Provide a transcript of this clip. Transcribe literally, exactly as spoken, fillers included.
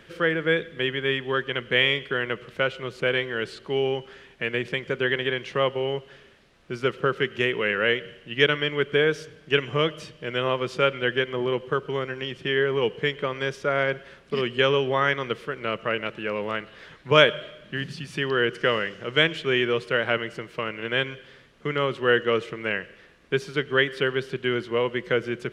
afraid of it. Maybe they work in a bank or in a professional setting or a school, and they think that they're going to get in trouble. This is the perfect gateway, right? You get them in with this, get them hooked, and then all of a sudden they're getting a little purple underneath here, a little pink on this side, a little yellow line on the front. No, probably not the yellow line. But you, you see where it's going. Eventually, they'll start having some fun, and then who knows where it goes from there. This is a great service to do as well because it's a